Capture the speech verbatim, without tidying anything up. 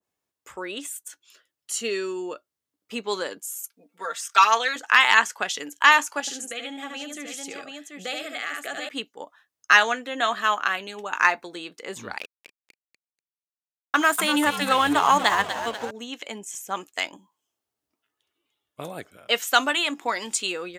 priests to people that were scholars. I asked questions. I asked questions they didn't have answers to. They had to ask other people. I wanted to know how I knew what I believed is right. I'm not saying you have to go into all that, but believe in something. I like that. If somebody important to you, you're